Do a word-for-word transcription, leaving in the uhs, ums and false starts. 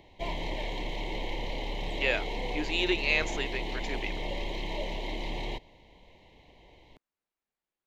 Yeah, he was eating and sleeping for two people.